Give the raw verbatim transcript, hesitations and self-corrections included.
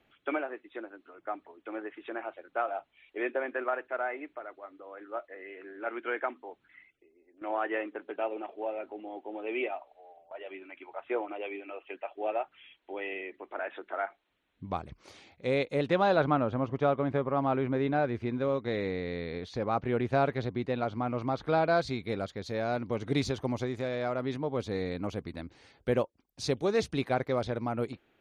tome las decisiones dentro del campo y tome decisiones acertadas. Evidentemente el V A R estará ahí para cuando el, el árbitro de campo eh, no haya interpretado una jugada como, como debía, o haya habido una equivocación, o no haya habido una cierta jugada, pues, pues para eso estará. Vale. Eh, el tema de las manos. Hemos escuchado al comienzo del programa a Luis Medina diciendo que se va a priorizar que se piten las manos más claras y que las que sean pues grises, como se dice ahora mismo, pues eh, no se piten. Pero, ¿se puede explicar qué va a ser mano y